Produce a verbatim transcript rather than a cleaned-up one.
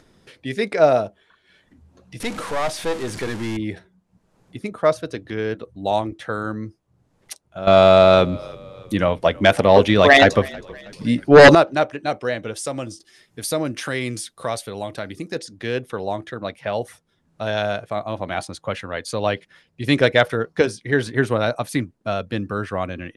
Do you think uh do you think CrossFit is going to be do you think CrossFit's a good long-term um you know, like methodology, like brand. type of well, not not not brand, but if someone's if someone trains CrossFit a long time, do you think that's good for long-term like health? Uh, if I, I don't know if I'm asking this question right. So like, do you think like after, because here's here's what I, I've seen uh, Ben Bergeron in an